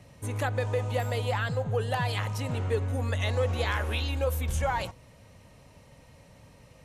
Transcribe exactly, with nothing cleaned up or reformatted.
Tika bebe bia me ye I no go lie. Ajini bekum eno they I really no fit try.